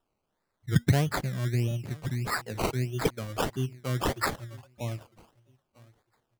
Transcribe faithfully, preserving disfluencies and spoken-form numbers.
The parks and other entities are serviced by a state-run system of parking.